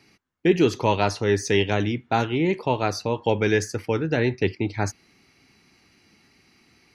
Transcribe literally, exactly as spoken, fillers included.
به‌جز کاغذهای صیقلی بقیه کاغذها قابل استفاده در این تکنیک هستند.